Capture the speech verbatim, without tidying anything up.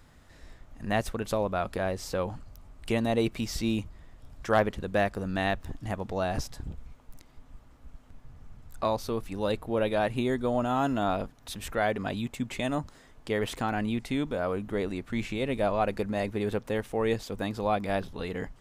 And that's what it's all about, guys. So get in that A P C, drive it to the back of the map, and have a blast. Also, if you like what I got here going on, uh, subscribe to my YouTube channel, GarishCon on YouTube. I would greatly appreciate it. I got a lot of good mag videos up there for you, so thanks a lot, guys. Later.